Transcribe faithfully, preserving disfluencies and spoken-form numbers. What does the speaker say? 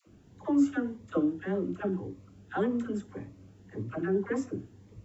Kung Siang Tong Temple, Ellington Square, and Padang Crescent.